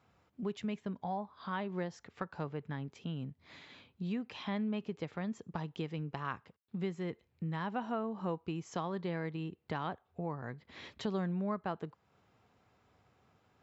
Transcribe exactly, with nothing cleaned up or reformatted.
which makes them all high risk for COVID nineteen. You can make a difference by giving back. Visit Navajo Hopi Solidarity dot org to learn more about the